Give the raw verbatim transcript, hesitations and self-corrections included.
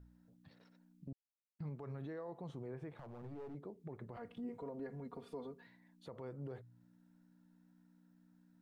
Pues no he llegado a consumir ese jamón ibérico, porque pues aquí en Colombia es muy costoso. O sea, pues no es